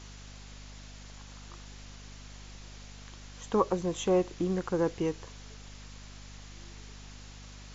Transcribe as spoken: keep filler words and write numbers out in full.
что означает имя карапет